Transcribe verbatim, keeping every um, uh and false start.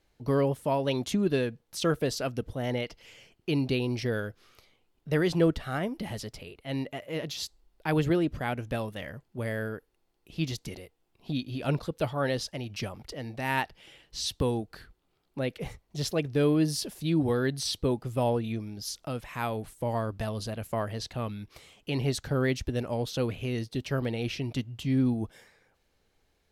girl falling to the surface of the planet in danger, there is no time to hesitate. And I just, I was really proud of Bell there, where he just did it. He he unclipped the harness and he jumped, and that spoke, like, just like those few words spoke volumes of how far Bell Zettifar has come in his courage, but then also his determination to do